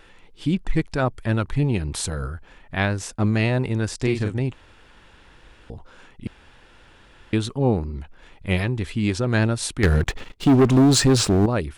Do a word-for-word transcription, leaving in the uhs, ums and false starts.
He picked up an opinion, sir, as a man in a state of nature his own, and if he is a man of spirit, he would lose his life